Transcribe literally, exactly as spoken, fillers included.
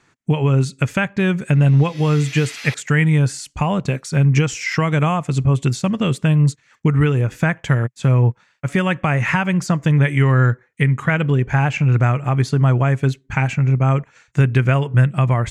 what was effective, and then what was just extraneous politics, and just shrug it off, as opposed to some of those things would really affect her. So I feel like by having something that you're incredibly passionate about, obviously my wife is passionate about the development of our